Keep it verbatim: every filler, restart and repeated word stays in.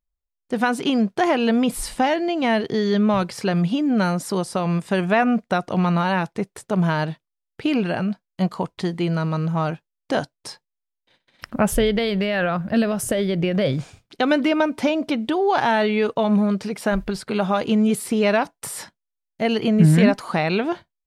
Det fanns inte heller missfärgningar i magslemhinnan så som förväntat om man har ätit de här pillren en kort tid innan man har dött. Vad säger dig det då? Eller vad säger det dig? Ja, men det man tänker då är ju om hon till exempel skulle ha injicerat eller injicerat mm. själv